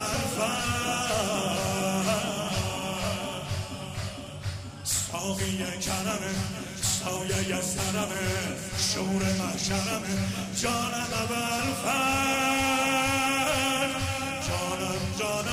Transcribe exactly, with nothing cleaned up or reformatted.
ساقی کرمه سایه سرمه شور محشرمه جانم ابوالفضل جانم جانم